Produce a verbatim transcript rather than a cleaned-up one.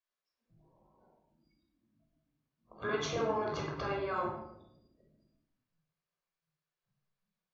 Включи мультик Тайо.